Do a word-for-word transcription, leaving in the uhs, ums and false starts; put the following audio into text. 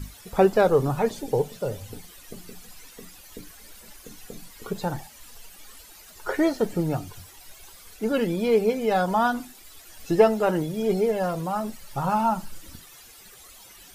팔자로는 할 수가 없어요. 그렇잖아요. 그래서 중요한 거예요. 이걸 이해해야만, 지장간을 이해해야만, 아,